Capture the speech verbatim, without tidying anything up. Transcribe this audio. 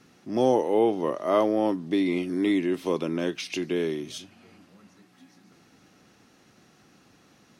Moreover, I won't be needed for the next two days.